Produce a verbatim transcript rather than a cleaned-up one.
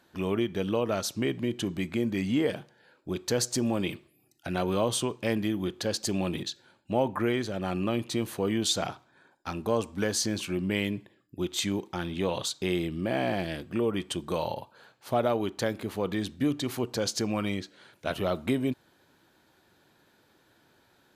Glory, the Lord has made me to begin the year with testimony, and I will also end it with testimonies. More grace and anointing for you, sir, and God's blessings remain with you and yours. Amen. Glory to God. Father, we thank you for these beautiful testimonies that you have given